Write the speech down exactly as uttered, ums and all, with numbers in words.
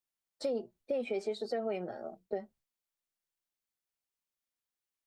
这这一学期是最后一门了，对。